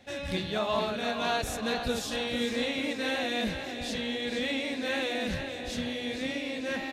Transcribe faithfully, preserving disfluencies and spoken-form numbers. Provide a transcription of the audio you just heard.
خیال وصل تو شیرینه شیرینه شیرینه